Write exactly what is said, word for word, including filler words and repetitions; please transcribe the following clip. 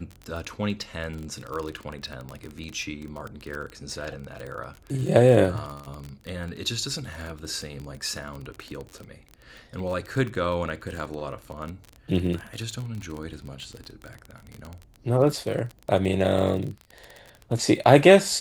uh, twenty tens and early twenty ten, like Avicii, Martin Garrix, and Zedd in that era. Yeah, yeah. Um, and it just doesn't have the same like sound appeal to me. And while I could go and I could have a lot of fun, mm-hmm. I just don't enjoy it as much as I did back then, you know? No, that's fair. I mean, um, let's see. I guess